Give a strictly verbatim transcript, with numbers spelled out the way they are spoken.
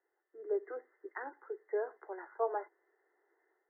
Il est aussi instructeur pour la formation.